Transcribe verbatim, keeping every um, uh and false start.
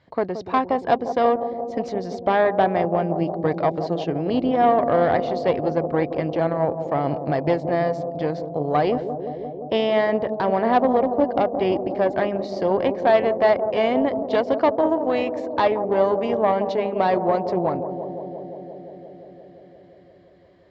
record this podcast episode since it was inspired by my one week break off of social media, or I should say it was a break in general from my business, just life. And I want to have a little quick update because I am so excited that in just a couple of weeks I will be launching my one-to-one